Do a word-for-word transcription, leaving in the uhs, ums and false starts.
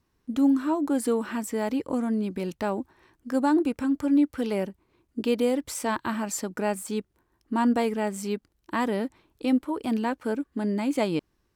दुंहाव गोजौ हाजोआरि अरननि बेल्टआव गोबां बिफांफोरनि फोलेर, गेदेर फिसा आहार सोबग्रा जिब, मानबायग्रा जिब आरो एम्फौ एनलाफोर मोन्नाय जायो।